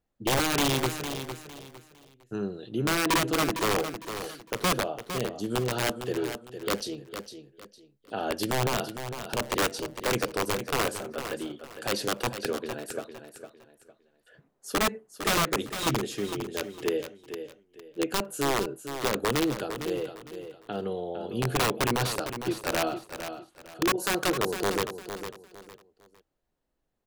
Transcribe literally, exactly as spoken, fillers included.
利回りですね。うん、利回りが取れると、例えば、ね、自分が払ってる家賃、あ自分が払ってる家賃って何か当然大家さんだったり会社が取ってるわけじゃないですか。それそれはやっぱりいい分収入になって、でかつじゃあごねんかんであのインフレ起こりましたって言ったら不動産価格も当然